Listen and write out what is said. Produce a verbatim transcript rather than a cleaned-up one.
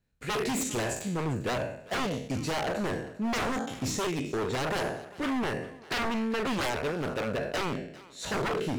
Practice ꯀ꯭ꯂꯥꯁꯀꯤ ꯃꯅꯨꯡꯗ ꯑꯩ ꯏꯆꯥ ꯑꯗꯨꯅ ꯃꯍꯥꯛꯀꯤ ꯏꯁꯩꯒꯤ ꯑꯣꯖꯥꯒ ꯄꯨꯟꯅ ꯇꯝꯃꯤꯟꯅꯕ ꯌꯥꯗꯕ ꯃꯇꯝꯗ ꯑꯩ ꯁꯥꯎꯒꯠꯈꯤ꯫